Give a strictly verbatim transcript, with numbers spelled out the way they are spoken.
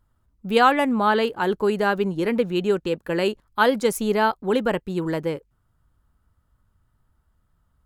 வியாழன் மாலை அல்-கொய்தாவின் இரண்டு வீடியோ டேப்களை அல் ஜசீரா ஒளிபரப்பியுள்ளது.